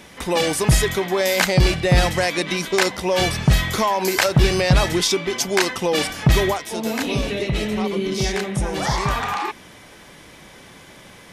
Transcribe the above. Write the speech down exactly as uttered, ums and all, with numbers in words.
clothes. I'm sick of wearing hand-me-down raggedy hood clothes. Call me ugly, man, I wish a bitch would close. Go out to the club, they can probably shit.